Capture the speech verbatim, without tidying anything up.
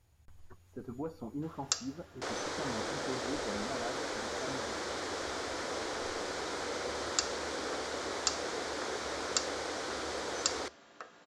Cette boisson inoffensive était fréquemment imposée pour les malades et les femmes.